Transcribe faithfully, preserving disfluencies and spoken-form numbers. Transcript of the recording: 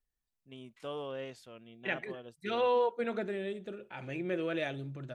ni todo eso, ni nada Mira, por el estilo. Yo opino que Terminator, a mí me duele algo importante.